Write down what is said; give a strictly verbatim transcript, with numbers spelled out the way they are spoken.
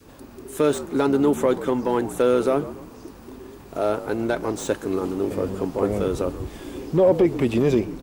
First London North Road Combine Thurso, uh, and that one's second London North Road Combine Thurso. Not a big pigeon, is he?